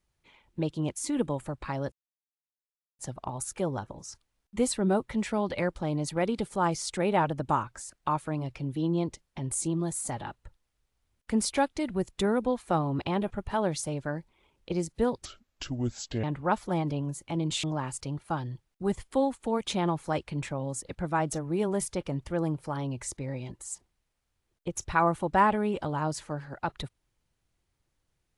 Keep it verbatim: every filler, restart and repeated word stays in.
making it suitable for pilots of all skill levels. This remote-controlled airplane is ready to fly straight out of the box, offering a convenient and seamless setup. Constructed with durable foam and a propeller saver, it is built to withstand rough landings and ensure lasting fun. With full four-channel flight controls, it provides a realistic and thrilling flying experience. Its powerful battery allows for her up to